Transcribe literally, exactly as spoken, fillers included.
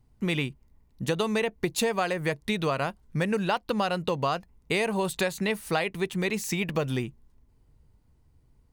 ਮਿਲੀ ਜਦੋਂ ਮੇਰੇ ਪਿੱਛੇ ਵਾਲੇ ਵਿਅਕਤੀ ਦੁਆਰਾ ਮੈਨੂੰ ਲੱਤ ਮਾਰਨ ਤੋਂ ਬਾਅਦ ਏਅਰ ਹੋਸਟੈਸ ਨੇ ਫਲਾਈਟ ਵਿੱਚ ਮੇਰੀ ਸੀਟ ਬਦਲੀ।